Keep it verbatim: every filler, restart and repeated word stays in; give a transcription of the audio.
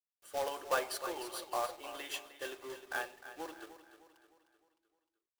followed by schools are English, Telugu and Urdu.